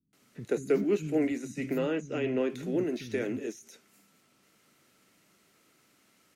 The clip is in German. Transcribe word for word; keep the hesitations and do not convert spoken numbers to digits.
dass der Ursprung dieses Signals ein Neutronenstern ist.